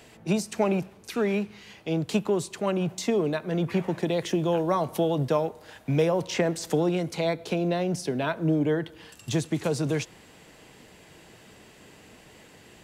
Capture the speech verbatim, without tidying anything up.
He's twenty-three and Kiko's twenty-two, and not many people could actually go around full adult male chimps, fully intact canines. They're not neutered just because of their